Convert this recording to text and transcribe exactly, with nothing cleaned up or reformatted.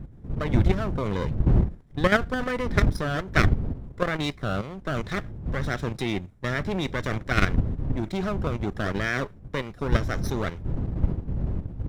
ไปอยู่ที่ฮ่องกงเลยแล้วก็ไม่ได้ทับซ้อนกับกรณีของกองทัพประชาชนจีนนะที่มีประจำการอยู่ที่ฮ่องกงอยู่ก่อนแล้วเป็นคนละสัดส่วน